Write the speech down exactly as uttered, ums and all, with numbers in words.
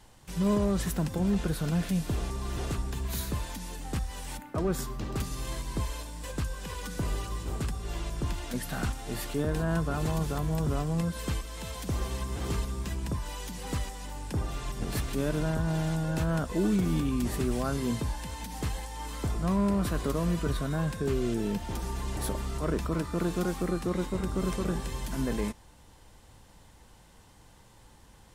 No, se estampó mi personaje. Aguas. Ahí está. Izquierda. Vamos, vamos, vamos. Izquierda. Uy, se llevó alguien. No, se atoró mi personaje. Eso. Corre, corre, corre, corre, corre, corre, corre, corre, corre. Ándale.